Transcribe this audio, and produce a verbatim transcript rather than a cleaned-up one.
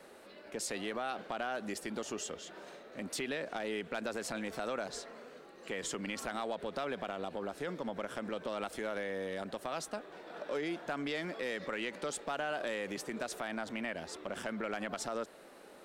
que se lleva para distintos usos. En Chile hay plantas desalinizadoras que suministran agua potable para la población, como por ejemplo toda la ciudad de Antofagasta. Hoy también eh, proyectos para eh, distintas faenas mineras. Por ejemplo, el año pasado